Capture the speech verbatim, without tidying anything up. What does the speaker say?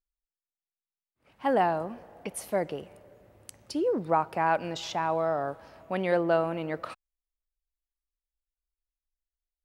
Hello, it's Fergie. Do you rock out in the shower or when you're alone in your car?